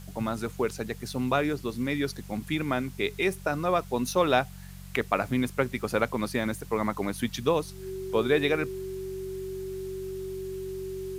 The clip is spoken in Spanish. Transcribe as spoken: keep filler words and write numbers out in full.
un poco más de fuerza, ya que son varios los medios que confirman que esta nueva consola, que para fines prácticos será conocida en este programa como el Switch dos, podría llegar el